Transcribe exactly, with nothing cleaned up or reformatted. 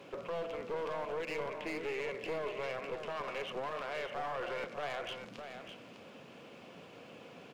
The president goes on radio and T V and tells them, the communists, one and a half hours in advance,